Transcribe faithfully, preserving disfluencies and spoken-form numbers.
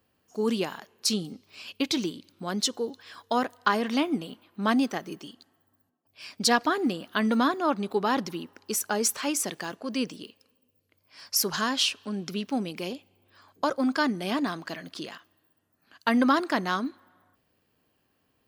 Korea, चीन, Italy, मोंचको और Ireland ने मान्यता दे दी। जापान ने अंडमान और निकोबार द्वीप इस अस्थायी सरकार को दे दिए। सुभाष उन द्वीपों में गए और उनका नया नामकरण किया। अंडमान का नाम